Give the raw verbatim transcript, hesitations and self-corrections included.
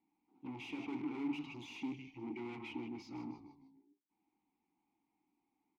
And a shepherd urged his sheep in the direction of the sun.